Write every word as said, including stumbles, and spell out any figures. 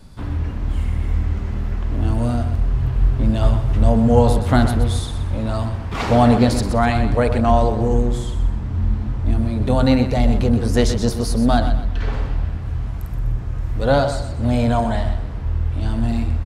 You know what? You know, no morals or principles, you know, going against the grain, breaking all the rules. You know what I mean? Doing anything to get in position just for some money. But us, we ain't on that. You know what I mean?